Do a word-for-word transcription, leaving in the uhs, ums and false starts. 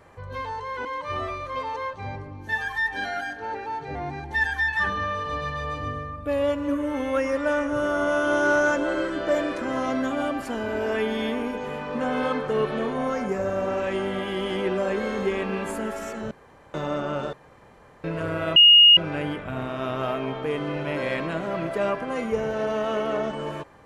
เป็นห้วยละหานเป็นทานน้ำใสน้ำตกน้อยใหญ่ไหลเย็นสัดสายน้ำในอ่างเป็นแม่น้ำเจ้าพระยา